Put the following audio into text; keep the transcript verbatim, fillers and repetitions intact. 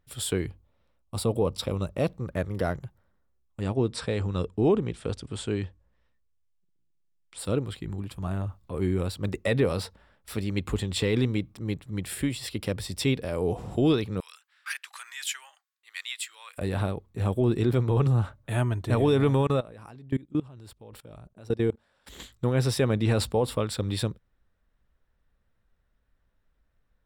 forsøg. Og så roede tre hundrede atten anden gang. Og jeg roede tre hundrede otte mit første forsøg. Så er det måske muligt for mig at øge også. Men det er det også. Fordi mit potentiale, mit, mit, mit fysiske kapacitet er overhovedet ikke noget. Nej, du er kun niogtyve år. Jamen, jeg er niogtyve år. Og jeg har, jeg har roet elleve måneder. Ja, men det... Jeg har roet elleve måneder, og jeg har aldrig dykket udholdenhedssport før. Altså, det er jo... Nogle gange så ser man de her sportsfolk, som ligesom